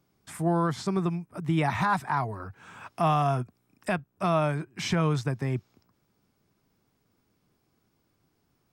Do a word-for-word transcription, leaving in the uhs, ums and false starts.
for some of the the uh, half hour uh, uh, shows that they